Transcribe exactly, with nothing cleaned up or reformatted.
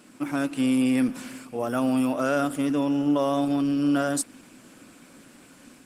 حكيم ولو يؤاخذ الله الناس